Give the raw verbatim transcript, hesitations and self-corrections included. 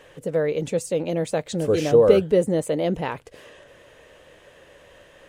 It's a very interesting intersection of, For you know, sure. big business and impact.